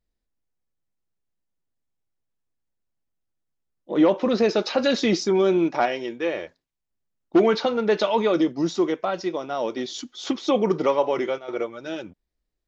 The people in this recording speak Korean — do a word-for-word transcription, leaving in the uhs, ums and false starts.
어, 옆으로 새서 찾을 수 있으면 다행인데, 공을 쳤는데 저기 어디 물 속에 빠지거나 어디 숲, 숲 속으로 들어가 버리거나 그러면은